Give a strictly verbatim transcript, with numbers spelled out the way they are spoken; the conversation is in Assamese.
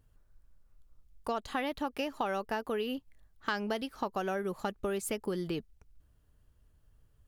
কথাৰে থকে সৰকা কৰি সাংবাদিকসকলৰ ৰোষত পৰিছে কুলদীপ